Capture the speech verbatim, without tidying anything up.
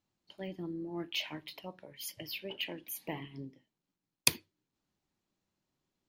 Played on more chart toppers as Richard's Band.